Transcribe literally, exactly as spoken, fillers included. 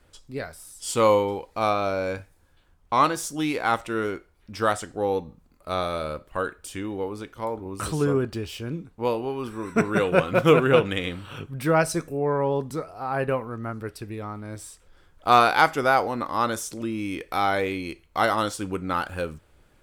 Yes. So, uh, honestly, after Jurassic World uh, Part two, what was it called? What was Clue Edition. Well, what was the real one? The real name? Jurassic World, I don't remember, to be honest. Uh, after that one, honestly, I I honestly would not have